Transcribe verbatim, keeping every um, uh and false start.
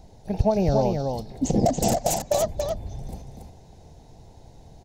twenty year old.